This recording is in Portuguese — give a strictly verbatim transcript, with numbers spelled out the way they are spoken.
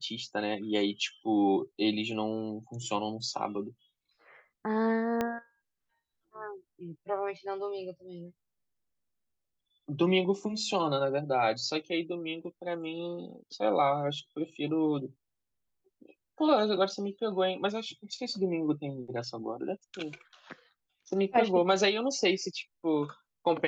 adventista, né? E aí, tipo, eles não funcionam no sábado. Ah, provavelmente não domingo também, né? Domingo funciona, na verdade. Só que aí domingo, pra mim, sei lá, acho que eu prefiro. Pô, agora você me pegou, hein? Mas acho que não sei se domingo tem ingresso agora, deve ter. Você me pegou, mas aí eu não sei se, tipo, compensa